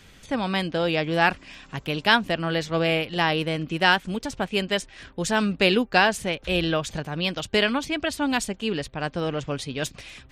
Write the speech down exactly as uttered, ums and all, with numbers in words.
este momento y ayudar a que el cáncer no les robe la identidad, muchas pacientes usan pelucas en los tratamientos, pero no siempre son asequibles para todos los bolsillos.